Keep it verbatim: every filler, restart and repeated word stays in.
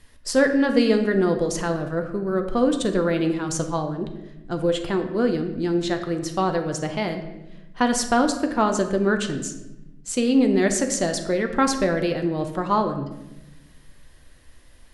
Certain of the younger nobles, however, who were opposed to the reigning House of Holland, of which Count William, young Jacqueline's father, was the head, had espoused the cause of the merchants, seeing in their success greater prosperity and wealth for Holland.